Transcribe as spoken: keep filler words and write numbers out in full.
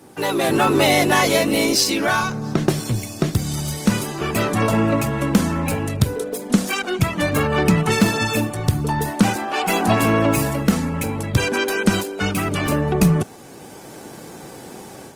Nemeno me na ye ni shira.